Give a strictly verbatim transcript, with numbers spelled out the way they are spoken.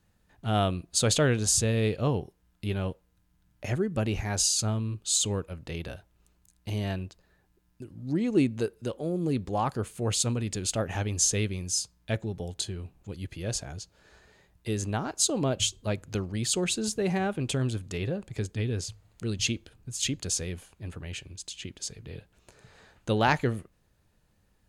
Um, so I started to say, oh, you know, everybody has some sort of data. And really the, the only blocker for somebody to start having savings equitable to what U P S has is not so much like the resources they have in terms of data, because data is really cheap. It's cheap to save information. It's cheap to save data. The lack of